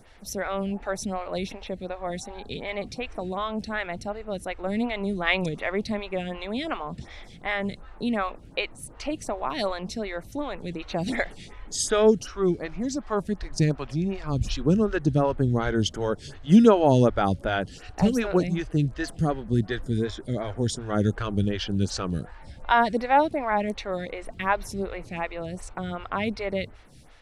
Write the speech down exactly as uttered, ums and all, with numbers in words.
it's their own personal relationship with a horse, and, and it takes a long time. I tell people it's like learning a new language every time you get on a new animal. And, you know, it takes a while until you're fluent with each other. So true. And here's a perfect example. Jeannie Hobbs, she went on the Developing Riders Tour. You know all about that. Tell Absolutely. me what you think this probably did for this uh, horse and rider combination this summer. Uh, the Developing Rider Tour is absolutely fabulous. Um, I did it